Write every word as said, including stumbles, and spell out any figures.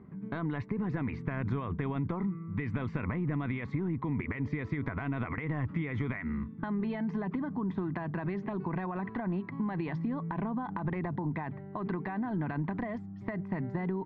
Amb les teves amistats o el teu entorn, des del Servei de Mediació i Convivència Ciutadana d'Abrera t'hi ajudem. Envia'ns la teva consulta a través del correu electrònic mediació arroba abrera punt cat o trucant al noranta-tres set cents